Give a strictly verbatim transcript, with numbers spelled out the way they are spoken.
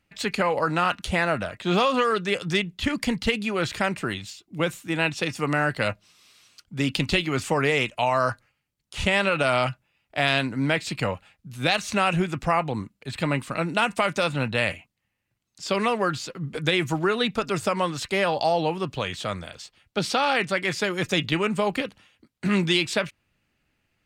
Mexico or not Canada? Because those are the, the two contiguous countries with the United States of America. The contiguous forty-eight are Canada and Mexico. That's not who the problem is coming from. Not five thousand a day. So in other words, they've really put their thumb on the scale all over the place on this. Besides, like I say, if they do invoke it, the exception